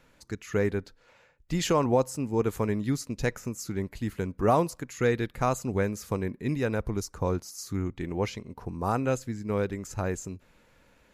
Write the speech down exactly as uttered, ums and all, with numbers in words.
getradet. Deshaun Watson wurde von den Houston Texans zu den Cleveland Browns getradet. Carson Wentz von den Indianapolis Colts zu den Washington Commanders, wie sie neuerdings heißen.